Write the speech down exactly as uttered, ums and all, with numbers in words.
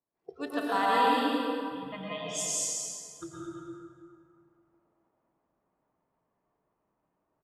Put the body in the place.